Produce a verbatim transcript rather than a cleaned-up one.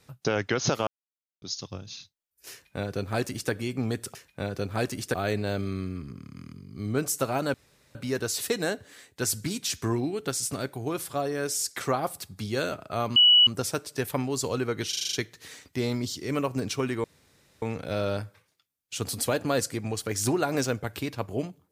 Der Gösserer Österreich. Äh, dann halte ich dagegen mit, äh, dann halte ich da einem Münsteraner Bier, das Finne, das Beach Brew, das ist ein alkoholfreies Craft-Bier, ähm, das hat der famose Oliver geschickt, dem ich immer noch eine Entschuldigung äh, schon zum zweiten Mal jetzt geben muss, weil ich so lange sein Paket hab rum